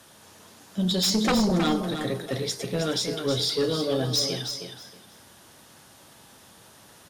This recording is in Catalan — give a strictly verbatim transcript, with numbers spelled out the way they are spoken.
Doncs ací tenim una altra característica de la situació del valencià.